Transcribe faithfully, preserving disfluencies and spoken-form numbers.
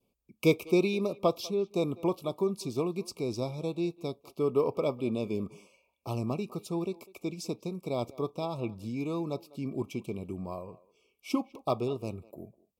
Ke kterým patřil ten plot na konci zoologické zahrady, tak to doopravdy nevím, ale malý kocourek, který se tenkrát protáhl dírou, nad tím určitě nedumal. Šup a byl venku.